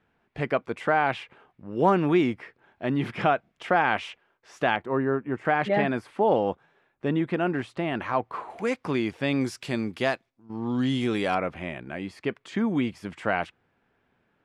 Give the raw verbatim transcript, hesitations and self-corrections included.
pick up the trash one week and you've got trash stacked, or your, your trash yeah. can is full, then you can understand how quickly things can get really out of hand. Now, you skip two weeks of trash